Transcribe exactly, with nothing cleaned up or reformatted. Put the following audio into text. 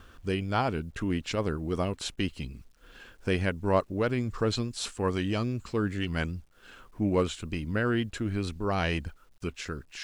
They nodded to each other without speaking. They had brought wedding presents for the young clergyman who was to be married to his bride, the church.